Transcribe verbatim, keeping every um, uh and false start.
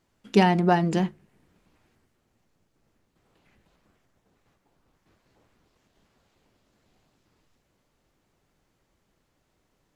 Yani bence.